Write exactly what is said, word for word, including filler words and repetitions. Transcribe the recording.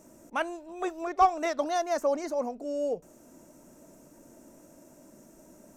มันไม่ไม่ต้องเนี่ยตรงเนี้ยเนี่ยโซนนี้โซนของกู